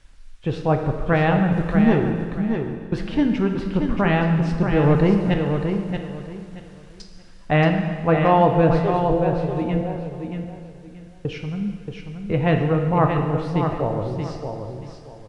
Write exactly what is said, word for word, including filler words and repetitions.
Just like the pram and the canoe, the canoe was kindred to the pram stability, stability, and like all vessels, vessels the in fisherman, fisherman, it had remarkable sea qualities.